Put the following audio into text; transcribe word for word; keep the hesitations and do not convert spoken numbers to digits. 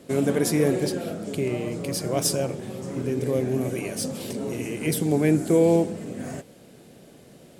de presidentes que, que se va a hacer dentro de algunos días. Eh, es un momento